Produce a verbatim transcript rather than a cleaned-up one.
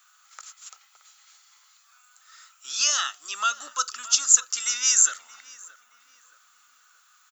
Я не могу подключиться к телевизору.